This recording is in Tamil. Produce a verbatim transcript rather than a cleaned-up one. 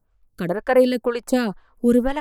கடற்கரையில குளிச்சா ஒருவேளை